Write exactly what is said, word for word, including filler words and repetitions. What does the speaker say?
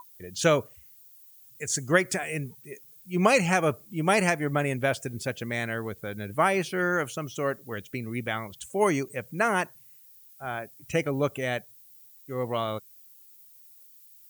So it's a great time. You might have a you might have your money invested in such a manner with an advisor of some sort where it's being rebalanced for you. If not, uh, take a look at your overall